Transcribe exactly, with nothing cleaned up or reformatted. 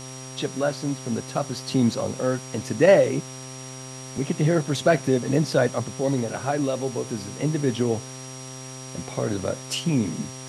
lessons from the toughest teams on earth. And today, we get to hear a perspective and insight on performing at a high level, both as an individual and part of a team.